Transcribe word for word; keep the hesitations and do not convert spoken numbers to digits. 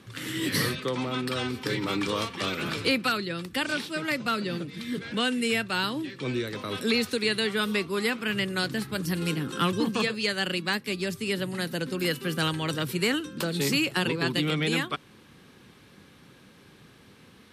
El comandante mandó a parar. I Pau Llong, Carles Puebla i Pau Llong. Bon dia, Pau. Bon dia, què tal? L'historiador Joan Beculla prenent notes pensant, mira, algun dia havia d'arribar que jo estigués en una tertúlia després de la mort del Fidel. Doncs sí, sí ha arribat aquest dia.